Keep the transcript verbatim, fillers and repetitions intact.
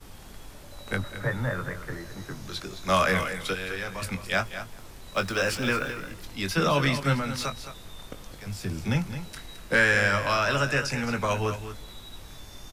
Hvem fanden er det, der kan læse en besked? Nå, anyway, så jeg var sådan, ja, ja. Og det var sådan lidt irriteret afvisende, men så skal han sælge den, ikke? Øh, og allerede der tænker man det bare overhovedet.